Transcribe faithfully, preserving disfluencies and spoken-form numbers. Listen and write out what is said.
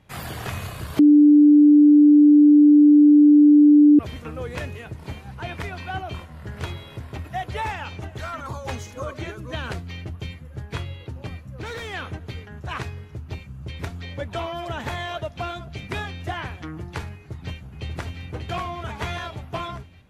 People to know you're in here. How you feel, fellas? Hey, Jam! Go get down. Look at him! Ah. We're gonna have a funky good time. We're gonna have a fun.